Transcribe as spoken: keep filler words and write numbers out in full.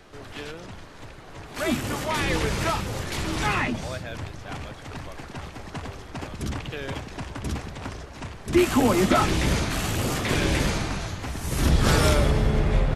Raise the wire is up. Nice. All I have is that much for fucking. Okay. Decoy is up.